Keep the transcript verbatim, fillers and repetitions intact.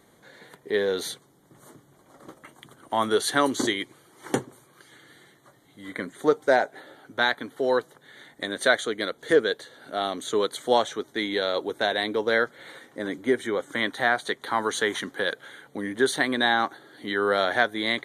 is on this helm seat, you can flip that back and forth, and it's actually going to pivot um, so it's flush with the uh, with that angle there, and it gives you a fantastic conversation pit when you're just hanging out. You uh, have the anchor